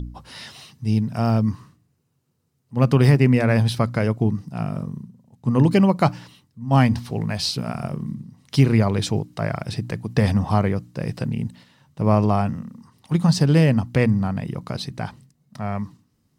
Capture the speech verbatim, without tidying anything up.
Niin ähm, mulla tuli heti mieleen esimerkiksi vaikka joku, äh, kun on lukenut vaikka mindfulness-kirjallisuutta ja sitten kun tehnyt harjoitteita, niin tavallaan, olikohan se Leena Pennanen, joka sitä ähm,